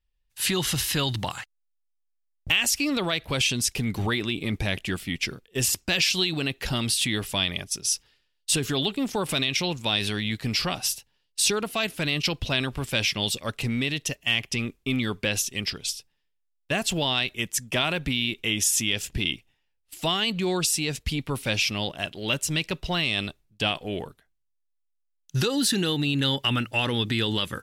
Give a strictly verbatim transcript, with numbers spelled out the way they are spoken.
feel fulfilled by? Asking the right questions can greatly impact your future, especially when it comes to your finances. So if you're looking for a financial advisor you can trust, certified financial planner professionals are committed to acting in your best interest. That's why it's gotta be a C F P. Find your C F P professional at lets make a plan dot org. Those who know me know I'm an automobile lover.